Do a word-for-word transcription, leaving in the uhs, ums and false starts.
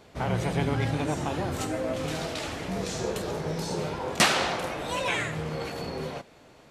Para sa salon ito na pala.